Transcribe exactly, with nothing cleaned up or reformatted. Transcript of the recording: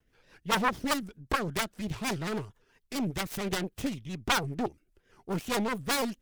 Jag har själv badat vid hallarna ända sedan en tidig barndom och känner väl